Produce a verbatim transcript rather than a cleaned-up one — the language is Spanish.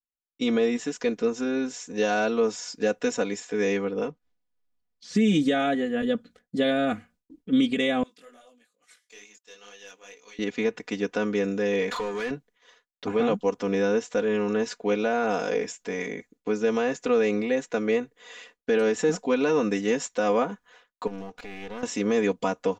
Y me dices que entonces ya los, ya te saliste de ahí, ¿verdad? Sí, ya, ya, ya, ya, ya migré a otro lado mejor. Que dijiste, no, ya va. Oye, fíjate que yo también de joven tuve la Ajá. oportunidad de estar en una escuela, este, pues de maestro de inglés también, pero esa Ajá. escuela donde ya estaba, como que era así medio pato.